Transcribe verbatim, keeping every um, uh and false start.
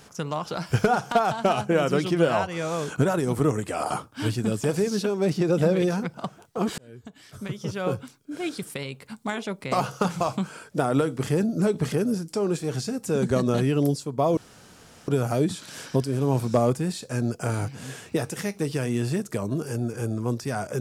te lachen. Ja, dankjewel. Radio, radio Veronica. Weet je dat? Ja, vind je zo'n beetje dat ja, hebben, ja? Oké. Okay. Een beetje zo, een beetje fake, maar is oké. Okay. Ah, nou, leuk begin. Leuk begin. De toon is weer gezet, uh, Ganda, hier in ons verbouwde huis, wat weer helemaal verbouwd is. En uh, ja, te gek dat jij hier zit, Gan. En, en, want ja...